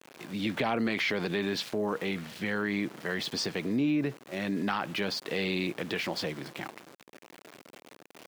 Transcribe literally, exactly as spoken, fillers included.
you've got to make sure that it is for a very, very specific need and not just a additional savings account.